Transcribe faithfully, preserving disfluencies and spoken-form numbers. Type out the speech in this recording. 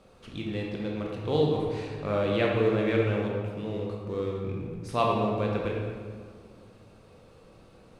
и для интернет-маркетологов. Я бы, наверное, вот, ну, как бы слабо мог бы это